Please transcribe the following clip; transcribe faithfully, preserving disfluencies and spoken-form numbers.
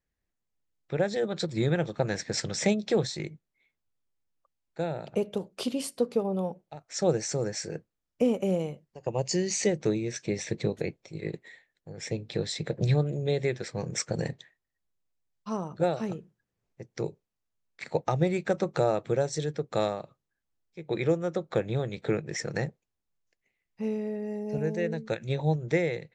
ブラジルもちょっと有名なのかわかんないですけど、その宣教師が、えっと、キリスト教の、あ、そうです、そうです。ええ、えなんか、町子聖とイエス・キリスト教会っていう、あの、宣教師が、日本名で言うとそうなんですかね。はあ、はが、い。えっと、結構アメリカとかブラジルとか、結構いろんなとこから日本に来るんですよね。へそれでなんえ、か日本で、